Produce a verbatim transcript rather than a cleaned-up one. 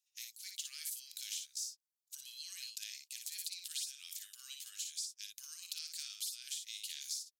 and quick-dry foam cushions. For Memorial Day, get fifteen percent off your Burrow purchase at burrow dot com slash acast.